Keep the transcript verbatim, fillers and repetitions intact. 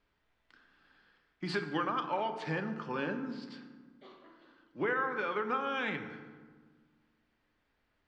He said, were not all ten cleansed? Where are the other nine?